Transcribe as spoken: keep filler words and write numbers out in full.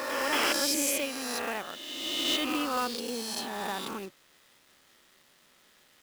whatever, savings, whatever. Should be logged into that one.